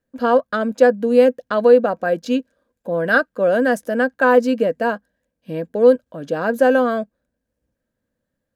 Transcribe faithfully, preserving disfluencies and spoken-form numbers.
भाव आमच्या दुयेंत आवय बापायची कोणाक कळनासतना काळजी घेता हें पळोवन अजाप जालों हांव.